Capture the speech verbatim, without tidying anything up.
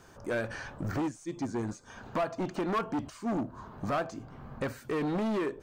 uh, these citizens. But it cannot be true that if a mere